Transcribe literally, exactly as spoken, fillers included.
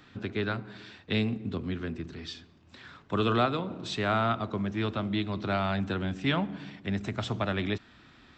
Antequera en dos mil veintitrés. Por otro lado, se ha acometido también otra intervención, en este caso para la Iglesia